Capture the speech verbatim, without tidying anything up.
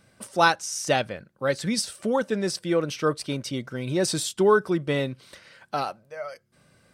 flat seven, right? So he's fourth in this field in strokes gained tee green. He has historically been uh,